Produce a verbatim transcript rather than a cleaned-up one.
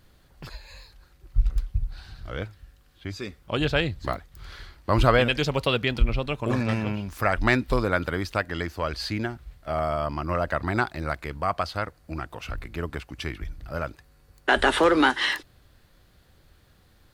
A ver, ¿sí? Sí. ¿Oyes ahí? Vale. Vamos a ver. Ignatius se ha puesto de pie entre nosotros con un los fragmento de la entrevista que le hizo Alsina a Manuela Carmena, en la que va a pasar una cosa que quiero que escuchéis bien. Adelante. Plataforma.